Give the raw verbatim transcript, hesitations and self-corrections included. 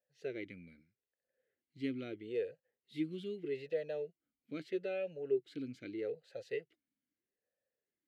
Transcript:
जागायदोंमोन। जेब्ला बियो जिगुजौ ब्रैजिदाइन आव वासेदा मुलुग सोलोंसालियाव सासे